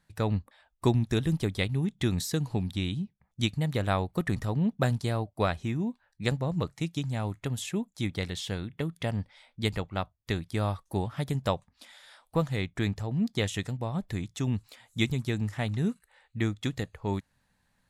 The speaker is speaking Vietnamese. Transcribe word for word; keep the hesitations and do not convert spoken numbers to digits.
Công cùng tựa lưng vào dãy núi Trường Sơn hùng vĩ, Việt Nam và Lào có truyền thống ban giao quà hiếu, gắn bó mật thiết với nhau trong suốt chiều dài lịch sử đấu tranh giành độc lập tự do của hai dân tộc. Quan hệ truyền thống và sự gắn bó thủy chung giữa nhân dân hai nước được Chủ tịch Hồ